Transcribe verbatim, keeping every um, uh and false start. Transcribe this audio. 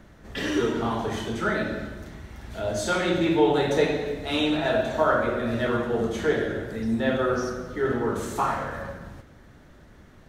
to accomplish the dream. Uh, so many people, they take aim at a target and they never pull the trigger. They never hear the word fire.